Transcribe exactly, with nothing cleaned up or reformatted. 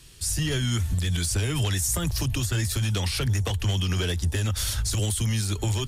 C A E des Deux-Sèvres. Les cinq photos sélectionnées dans chaque département de Nouvelle-Aquitaine seront soumises au vote